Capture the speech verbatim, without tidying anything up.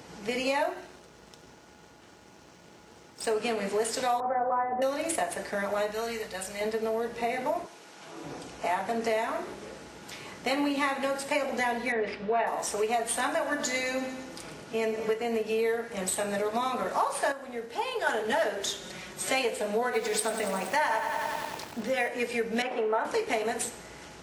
video. So again, we've listed all of our liabilities. That's a current liability that doesn't end in the word payable. Add them down. Then we have notes payable down here as well. So we had some that were due in within the year and some that are longer. Also, when you're paying on a note, say it's a mortgage or something like that, there, if you're making monthly payments,